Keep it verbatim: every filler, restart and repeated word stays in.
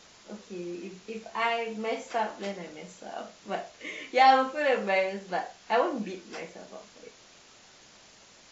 Okay, if if I mess up, then I mess up. But yeah, I will feel embarrassed, but I won't beat myself up for it.